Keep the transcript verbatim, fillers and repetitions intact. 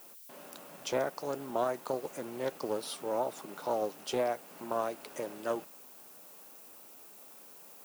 Jacqueline, Michael, and Nicholas were often called Jack, Mike, and No.